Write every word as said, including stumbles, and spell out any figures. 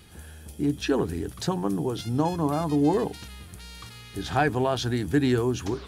The agility of Tillman was known around the world. His high-velocity videos were